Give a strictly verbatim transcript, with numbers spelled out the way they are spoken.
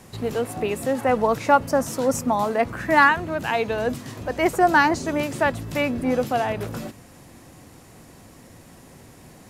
Little spaces. Their workshops are so small, they're crammed with idols, but they still manage to make such big, beautiful idols.